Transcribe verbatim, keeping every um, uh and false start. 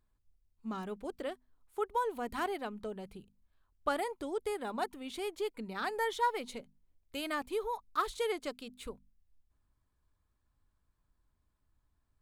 મારો પુત્ર ફૂટબોલ વધારે રમતો નથી પરંતુ તે રમત વિશે જે જ્ઞાન દર્શાવે છે તેનાથી હું આશ્ચર્યચકિત છું.